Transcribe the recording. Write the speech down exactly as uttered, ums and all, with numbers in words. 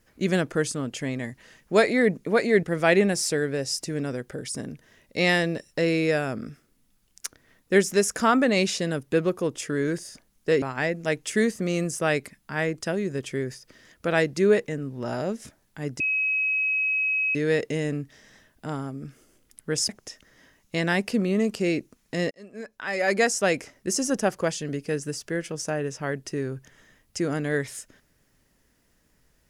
even a personal trainer. What you're what you're providing a service to another person, and a um, there's this combination of biblical truth that you provide. Like truth means like I tell you the truth, but I do it in love. I do it in um, respect, and I communicate. And I, I guess like this is a tough question because the spiritual side is hard to to unearth.